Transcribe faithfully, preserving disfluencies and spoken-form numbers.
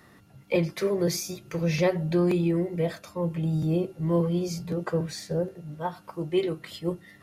Elle tourne aussi pour Jacques Doillon, Bertrand Blier, Maurice Dawkowson, Marco Bellocchio,